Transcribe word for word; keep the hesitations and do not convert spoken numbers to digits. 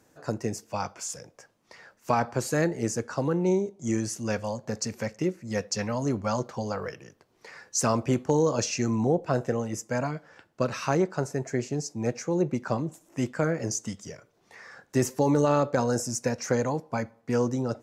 contains five percent. five percent is a commonly used level that's effective yet generally well tolerated. Some people assume more panthenol is better, but higher concentrations naturally become thicker and stickier. This formula balances that trade-off by building a